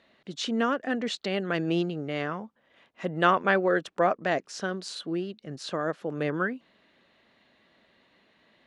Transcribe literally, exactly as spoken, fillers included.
Did she not understand my meaning now? Had not my words brought back some sweet and sorrowful memory?